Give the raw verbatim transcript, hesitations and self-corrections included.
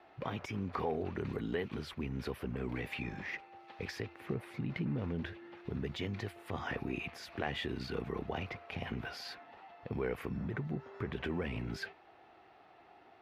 Biting cold and relentless winds offer no refuge, except for a fleeting moment when magenta fireweed splashes over a white canvas and where a formidable predator reigns.